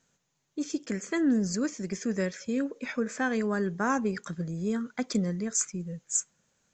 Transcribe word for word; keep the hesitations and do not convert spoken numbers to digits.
I tikkelt tamenzut deg tudert-iw, iḥulfa i walebɛaḍ yeqbel-iyi akken lliɣ s tidet.